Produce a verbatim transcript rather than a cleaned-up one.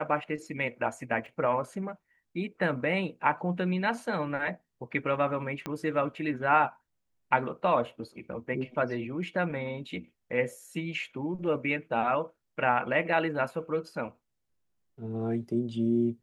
abastecimento da cidade próxima e também a contaminação, né? Porque provavelmente você vai utilizar agrotóxicos. Então, tem que fazer justamente esse estudo ambiental para legalizar a sua produção. Ah, entendi.